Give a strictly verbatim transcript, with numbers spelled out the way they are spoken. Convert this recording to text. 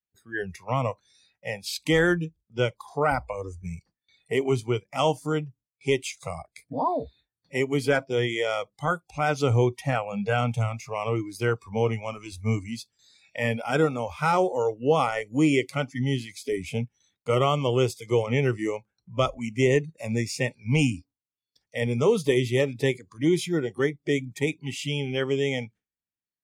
career in Toronto and scared the crap out of me. It was with Alfred Hitchcock. Wow. It was at the uh, Park Plaza Hotel in downtown Toronto. He was there promoting one of his movies. And I don't know how or why we, a country music station, got on the list to go and interview him, but we did, and they sent me. And in those days, you had to take a producer and a great big tape machine and everything, and